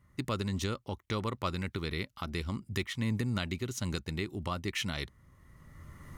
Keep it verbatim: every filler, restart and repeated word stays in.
പതിനഞ്ച് ഒക്ടോബർ പതിനെട്ട് വരെ അദ്ദേഹം ദക്ഷിണേന്ത്യൻ നടിഗർ സംഘത്തിന്റെ ഉപാധ്യക്ഷനായിരുന്നു.